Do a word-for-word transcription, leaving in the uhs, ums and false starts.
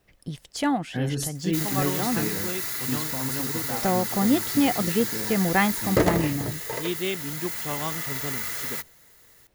i wciąż jeszcze dziko mrożony, to koniecznie odwiedźcie Murańską Planinę.